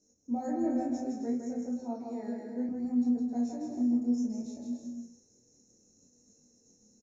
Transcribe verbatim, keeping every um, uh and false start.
Martin eventually breaks up with Javier, bringing him to depression and hallucinations.